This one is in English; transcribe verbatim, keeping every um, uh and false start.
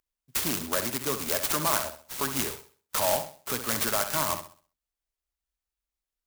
Team ready to go the extra mile for you. Call click Grainger dot com